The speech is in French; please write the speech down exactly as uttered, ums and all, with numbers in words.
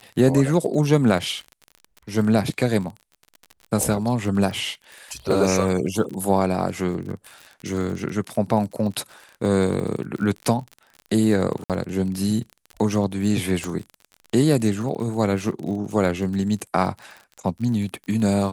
Il y a des Voilà. jours où je me lâche. Je me lâche carrément. Voilà. Sincèrement, je me lâche. Tu te laisses aller. Euh, je, voilà, je, je, je, je prends pas en compte euh, le, le temps et euh, voilà, je me dis aujourd'hui je vais jouer. Et il y a des jours où voilà, je, où voilà, je me limite à trente minutes, une heure,